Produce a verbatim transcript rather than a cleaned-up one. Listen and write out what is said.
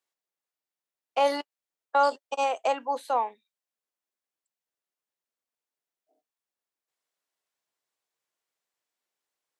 El, lo de el buzón.